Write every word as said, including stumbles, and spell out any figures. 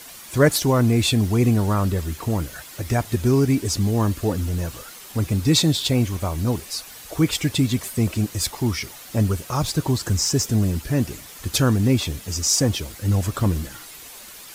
Threats to our nation waiting around every corner. Adaptability is more important than ever. When conditions change without notice, quick strategic thinking is crucial. And with obstacles consistently impending, determination is essential in overcoming them.